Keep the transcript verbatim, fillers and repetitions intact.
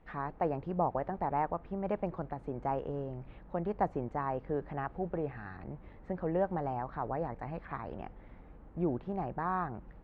คะแต่อย่างที่บอกไว้ตั้งแต่แรกว่าพี่ไม่ได้เป็นคนตัดสินใจเองคนที่ตัดสินใจคือคณะผู้บริหารซึ่งเขาเลือกมาแล้วค่ะว่าอยากจะให้ใครเนี่ยอยู่ที่ไหนบ้าง